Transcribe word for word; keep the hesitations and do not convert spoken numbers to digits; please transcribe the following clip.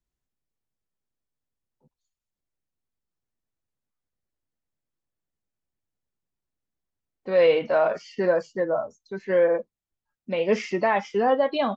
对的，是的，是的，就是每个时代，时代在变